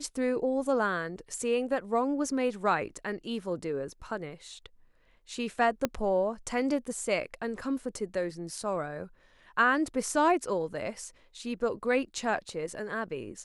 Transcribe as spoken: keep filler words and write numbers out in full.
through all the land, seeing that wrong was made right and evildoers punished. She fed the poor, tended the sick, and comforted those in sorrow. And besides all this, she built great churches and abbeys.